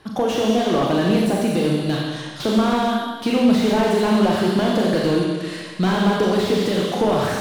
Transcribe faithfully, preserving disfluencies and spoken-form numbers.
הכל שאומר לו, אבל אני יצאתי באמונה. עכשיו מה, כאילו משאירה את זה לנו להחליט מה יותר גדול, מה, מה דורש יותר כוח